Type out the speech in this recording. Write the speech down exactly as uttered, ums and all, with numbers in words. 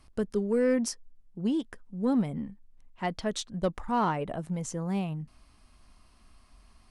but the words "weak woman" had touched the pride of Miss Elaine.